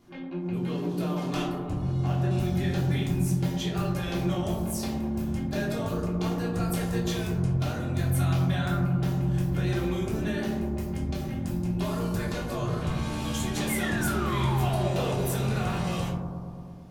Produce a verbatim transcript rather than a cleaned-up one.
Lugăutauna, ademul fierbinți și alte nopți de dor, alte brațe te cer, dar în viața mea vei rămâne doar un trecător. Nu știu ce să-mi spui, acum dau ți-n grabă.